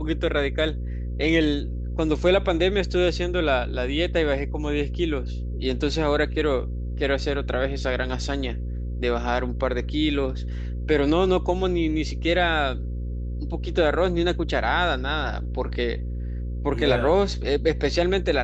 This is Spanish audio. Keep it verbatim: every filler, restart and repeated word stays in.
poquito radical. En el, cuando fue la pandemia estuve haciendo la, la dieta y bajé como diez kilos. Y entonces ahora quiero, quiero hacer otra vez esa gran hazaña de bajar un par de kilos. Pero no, no como ni, ni siquiera un poquito de arroz, ni una cucharada, nada. Porque, porque yeah. el arroz, especialmente el